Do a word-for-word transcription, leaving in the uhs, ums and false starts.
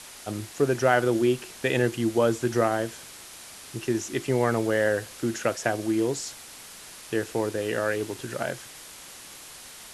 Um, for the drive of the week, the interview was the drive, because if you weren't aware, food trucks have wheels, therefore they are able to drive.